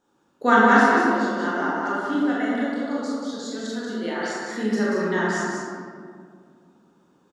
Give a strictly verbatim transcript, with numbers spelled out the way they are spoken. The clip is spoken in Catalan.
Quan Marta es bessonava, el fill va vendre totes les possessions familiars, fins a arruïnar-se.